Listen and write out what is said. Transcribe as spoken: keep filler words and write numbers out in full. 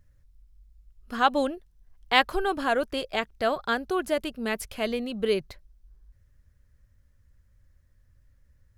ভাবুন, এখনও ভারতে একটাও আন্তর্জাতিক ম্যাচ খেলেনি ব্রেট।